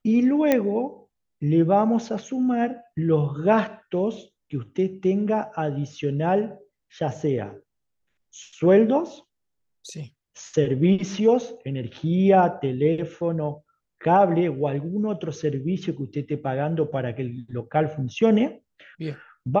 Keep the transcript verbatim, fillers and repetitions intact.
y luego le vamos a sumar los gastos que usted tenga adicional, ya sea sueldos, sí, servicios, energía, teléfono, cable o algún otro servicio que usted esté pagando para que el local funcione. Bien. Va